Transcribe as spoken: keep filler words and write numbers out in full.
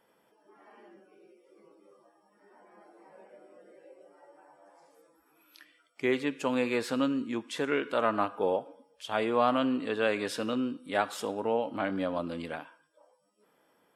계집종에게서는 육체를 따라 낳고 자유하는 여자에게서는 약속으로 말미암았느니라.